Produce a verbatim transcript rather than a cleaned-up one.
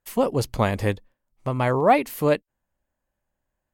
foot was planted, but my right foot